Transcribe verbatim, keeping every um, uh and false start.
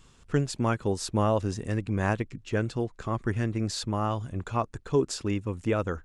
Prince Michael smiled his enigmatic, gentle, comprehending smile and caught the coat sleeve of the other.